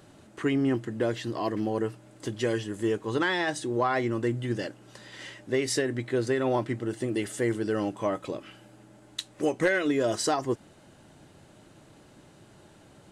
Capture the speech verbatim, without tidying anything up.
Premium Productions Automotive to judge their vehicles. And I asked why, you know, they do that. They said because they don't want people to think they favor their own car club. Well, apparently uh, Southwest